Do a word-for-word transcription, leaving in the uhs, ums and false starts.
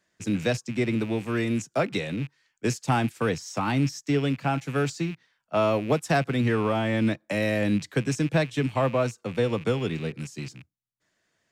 is investigating the Wolverines again, this time for a sign stealing controversy. Uh, what's happening here, Ryan? And could this impact Jim Harbaugh's availability late in the season?